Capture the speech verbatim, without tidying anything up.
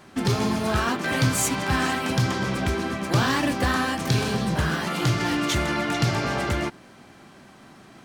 Aprensi pari, guardate il mare laggiù.